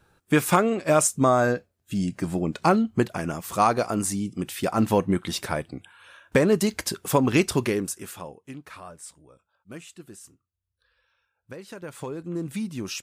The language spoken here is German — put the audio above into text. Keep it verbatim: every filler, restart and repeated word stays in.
Wir fangen erstmal wie gewohnt an mit einer Frage an Sie mit vier Antwortmöglichkeiten. Benedikt vom Retro Games e V in Karlsruhe möchte wissen, welcher der folgenden Videospiele